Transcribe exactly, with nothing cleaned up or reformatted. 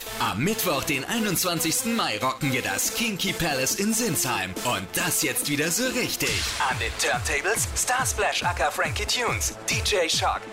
Am Mittwoch, den einundzwanzigsten Mai, rocken wir das Kinky Palace in Sinsheim. Und das jetzt wieder so richtig. An den Turntables Starsplash aka Frankie Tunes, D J Shock,